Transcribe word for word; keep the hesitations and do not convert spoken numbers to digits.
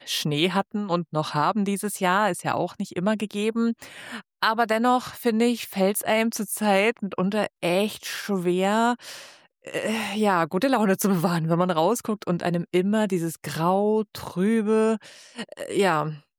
Schnee hatten und noch haben dieses Jahr, ist ja auch nicht immer gegeben. Aber dennoch, finde ich, fällt es einem zurzeit mitunter echt schwer, äh, ja, gute Laune zu bewahren, wenn man rausguckt und einem immer dieses Grau, Trübe, äh, ja,